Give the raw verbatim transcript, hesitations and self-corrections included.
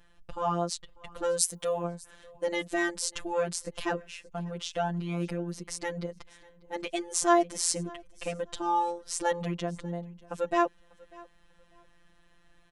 paused to close the door, then advanced towards the couch on which Don Diego was extended, and inside the suit came a tall, slender gentleman of about